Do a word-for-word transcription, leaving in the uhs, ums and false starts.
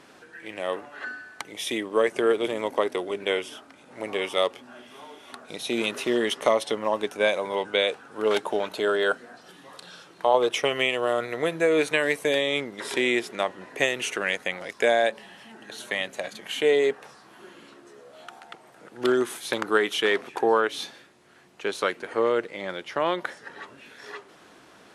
you know, you can see right through it. It doesn't even look like the windows, windows up. You can see the interior is custom, and I'll get to that in a little bit. Really cool interior. All the trimming around the windows and everything, you can see it's not been pinched or anything like that. Just fantastic shape. Roof's in great shape, of course, just like the hood and the trunk.